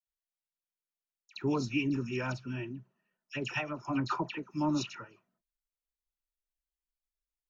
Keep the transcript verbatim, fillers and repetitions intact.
Towards the end of the afternoon, they came upon a Coptic monastery.